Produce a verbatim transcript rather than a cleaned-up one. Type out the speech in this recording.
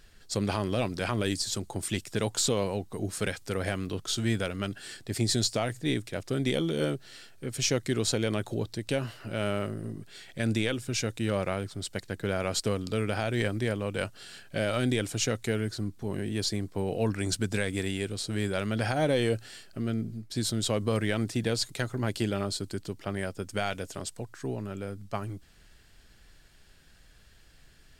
som det handlar om. Det handlar givetvis om konflikter också och oförrätter och hämnd och så vidare. Men det finns ju en stark drivkraft och en del eh, försöker då sälja narkotika. Eh, en del försöker göra liksom, spektakulära stölder och det här är ju en del av det. Eh, och en del försöker liksom, på, ge sig in på åldringsbedrägerier och så vidare. Men det här är ju, ja, men, precis som vi sa i början, tidigare så kanske de här killarna har suttit och planerat ett värdetransportrån eller ett bank.